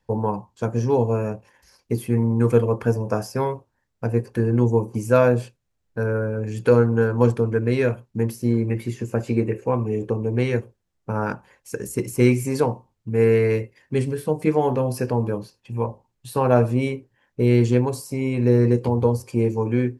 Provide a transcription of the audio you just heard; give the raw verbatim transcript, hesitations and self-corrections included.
pour moi. Chaque jour, euh, est une nouvelle représentation avec de nouveaux visages. Euh, je donne, moi, je donne le meilleur, même si, même si je suis fatigué des fois, mais je donne le meilleur. Enfin, c'est c'est- c'est exigeant, mais, mais je me sens vivant dans cette ambiance, tu vois. Je sens la vie et j'aime aussi les, les tendances qui évoluent.